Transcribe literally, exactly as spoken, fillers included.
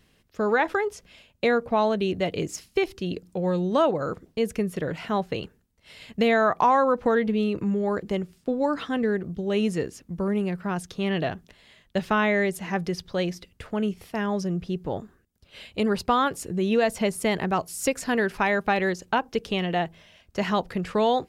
For reference, air quality that is fifty or lower is considered healthy. There are reported to be more than four hundred blazes burning across Canada. The fires have displaced twenty thousand people. In response, the U S has sent about six hundred firefighters up to Canada to help control